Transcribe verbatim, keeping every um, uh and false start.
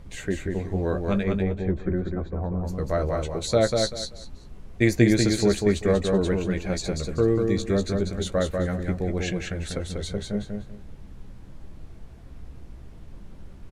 treat people who are unable to produce enough hormones for biological sex. These are the uses for which these drugs were originally tested and approved. These drugs have been prescribed for young people wishing to change sex.